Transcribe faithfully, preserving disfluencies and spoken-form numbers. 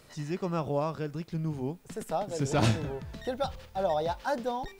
Utilisé comme un roi, Reldrick le nouveau. C'est ça, Reldrick le nouveau. Quel... Alors, il y a Adam